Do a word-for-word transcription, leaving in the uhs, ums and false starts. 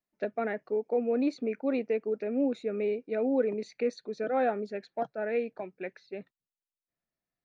ettepaneku kommunismi kuritegude muuseumi ja uurimiskeskuse rajamiseks Patarei kompleksi.